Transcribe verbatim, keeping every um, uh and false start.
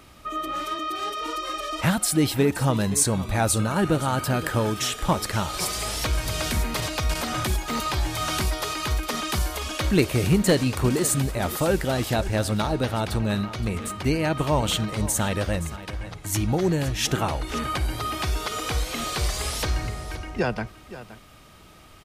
Herzlich willkommen zum Personalberater Coach Podcast. Blicke hinter die Kulissen erfolgreicher Personalberatungen mit der Brancheninsiderin Simone Straub. Ja, danke. Ja, danke.